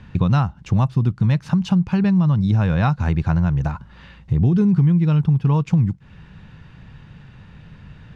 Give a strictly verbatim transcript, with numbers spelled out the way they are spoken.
이거나 종합소득금액 삼천팔백만 원 이하여야 가입이 가능합니다. 모든 금융기관을 통틀어 총 육